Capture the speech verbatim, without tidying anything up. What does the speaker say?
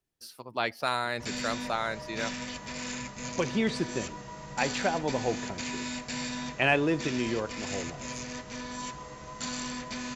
like signs and Trump signs, you know. But here's the thing. I travel the whole country, and I lived in New York my whole life.